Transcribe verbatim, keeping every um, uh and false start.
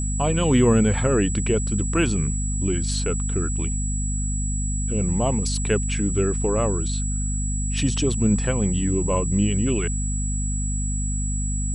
"I know you're in a hurry to get to the prison," Liz said curtly. "And Mama's kept you there for hours. She's just been telling you about me and Yulia."